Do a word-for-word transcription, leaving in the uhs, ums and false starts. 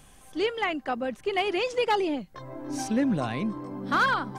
Slim line cupboards की नई range निकाली है। Slim line? हाँ,